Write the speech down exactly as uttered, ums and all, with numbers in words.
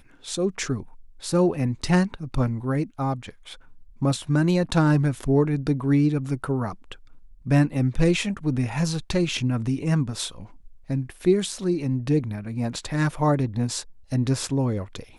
so true, so intent upon great objects, must many a time have thwarted the greed of the corrupt, been impatient with the hesitation of the imbecile, and fiercely indignant against half-heartedness and disloyalty.